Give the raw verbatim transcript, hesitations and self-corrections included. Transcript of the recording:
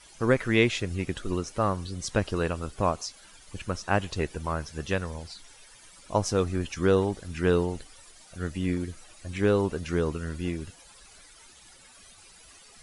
For recreation he could twiddle his thumbs and speculate on the thoughts which must agitate the minds of the generals. Also he was drilled and drilled and reviewed and drilled and drilled and reviewed.